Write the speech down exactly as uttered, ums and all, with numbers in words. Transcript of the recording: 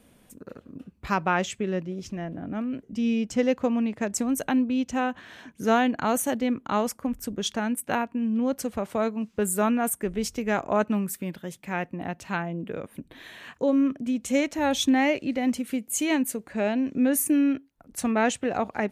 paar Beispiele, die ich nenne. Ne? Die Telekommunikationsanbieter sollen außerdem Auskunft zu Bestandsdaten nur zur Verfolgung besonders gewichtiger Ordnungswidrigkeiten erteilen dürfen. Um die Täter schnell identifizieren zu können, müssen zum Beispiel auch I